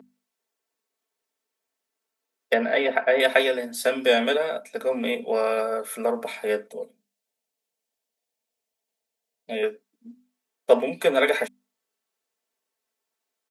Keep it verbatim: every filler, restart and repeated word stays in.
كان أي ح- أي حاجة الإنسان بيعملها تلاقيهم إيه وفي الأربع حاجات دول. أيوة. طب ممكن أراجع